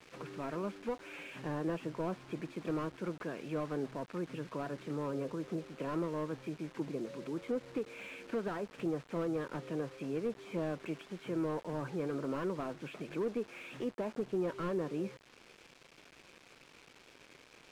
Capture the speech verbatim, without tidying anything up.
stvaralaštvo. Naši gosti biće dramaturg Jovan Popović, razgovarat ćemo o njegovoj knjizi drama Lovac iz izgubljene budućnosti, prozaistkinja Sonja Atanasijević, pričat ćemo o njenom romanu Vazdušni ljudi i pesnikinja Ana Ris